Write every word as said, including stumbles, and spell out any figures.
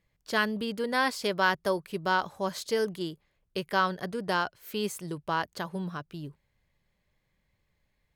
ꯆꯥꯟꯕꯤꯗꯨꯅ ꯁꯦꯕ ꯇꯧꯈꯤꯕ ꯍꯣꯁꯇꯦꯜꯒꯤ ꯑꯦꯀꯥꯎꯟꯠ ꯑꯗꯨꯗ ꯐꯤꯁ ꯂꯨꯄꯥ ꯆꯍꯨꯝ ꯍꯥꯞꯄꯤꯌꯨ꯫